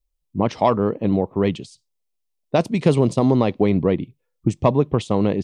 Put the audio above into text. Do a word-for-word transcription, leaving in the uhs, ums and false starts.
much harder and more courageous. That's because when someone like Wayne Brady, whose public persona is